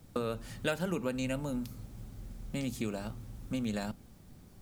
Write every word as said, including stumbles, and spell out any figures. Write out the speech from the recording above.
เออแล้วถ้าหลุดวันนี้นะมึงไม่มีคิวแล้วไม่มีแล้ว